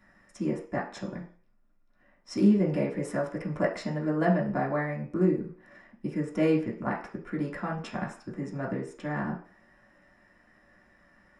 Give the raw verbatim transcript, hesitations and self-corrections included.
She is bachelor. She even gave herself the complexion of a lemon by wearing blue, because David liked the pretty contrast with his mother's drab.